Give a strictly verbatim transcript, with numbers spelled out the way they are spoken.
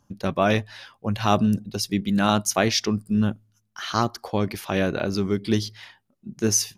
dabei und haben das Webinar zwei Stunden Hardcore gefeiert. Also wirklich, das